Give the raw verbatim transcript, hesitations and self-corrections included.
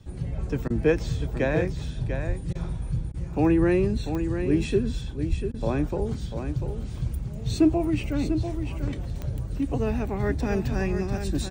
different bits, different gags, bits, gags, pony reins, pony reins, leashes, leashes, blindfolds, blindfolds, simple restraints, simple restraints. People that have a hard time tying knots.